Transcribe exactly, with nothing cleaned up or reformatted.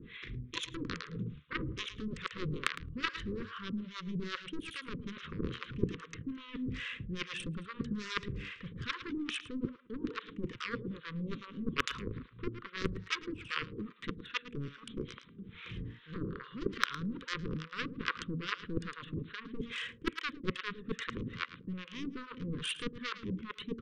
Heute haben wir wieder viel Spannendes für euch. Es geht um Abnehmen, seelische Gesundheit, das Trampolinsprung und es geht auch um Sanierung im Rückhaus. Kurz gesagt, ganz viel Spaß und Tipps für Jungs und Mädchen. So, heute Abend, also am neunten Oktober zweitausendfünfundzwanzig, gibt es etwas Betriebsfest in Riesa in der Städter Bibliothek